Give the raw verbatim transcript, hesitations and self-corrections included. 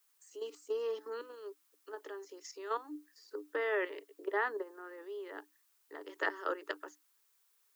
Sí, sí, es un- una transición súper grande, ¿no? De vida la que estás ahorita pasando.